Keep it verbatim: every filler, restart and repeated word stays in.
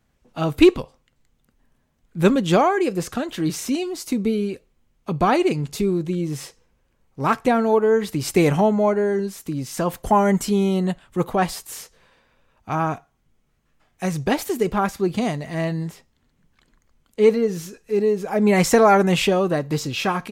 of people. The majority of this country seems to be abiding to these lockdown orders, these stay-at-home orders, these self-quarantine requests, uh, as best as they possibly can. And it is, it is, I mean, I said a lot on this show that this is shocking.